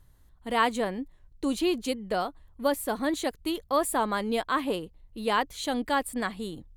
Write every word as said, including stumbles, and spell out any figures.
राजन्, तुझी जिद्द व सहनशक्ती असामान्य आहे, यात शंकाच नाही.